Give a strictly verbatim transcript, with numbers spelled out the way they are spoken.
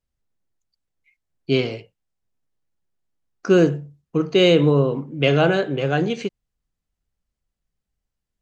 예. 그, 볼 때 뭐, 메가나, 메간지피